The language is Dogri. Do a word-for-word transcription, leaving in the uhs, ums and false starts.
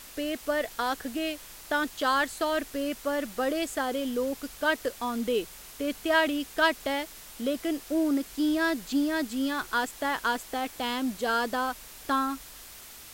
रपेऽ पर आखगे तां चार सौ रपेऽ पर बड़े सारे लोक घट्ट औंदे ते ध्याड़ी घट्ट ऐ लेकिन हून कि'यां जि'यां जि'यां आस्तै आस्तै टैम जा दा तां